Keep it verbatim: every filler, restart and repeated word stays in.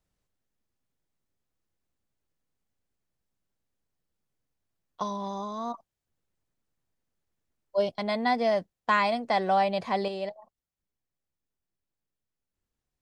อ๋อโอ้ยอันนั้นน่าจะตายตั้งแต่ลอยในทะเลแล้ว